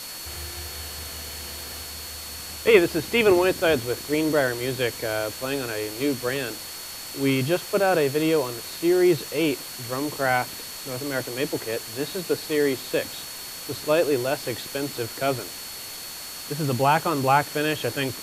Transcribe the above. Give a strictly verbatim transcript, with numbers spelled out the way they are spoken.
Hey, this is Stephen Whitesides with Greenbrier Music, uh, playing on a new brand. We just put out a video on the Series eight Drumcraft North American Maple Kit. This is the Series six, the slightly less expensive cousin. This is a black on black finish. I think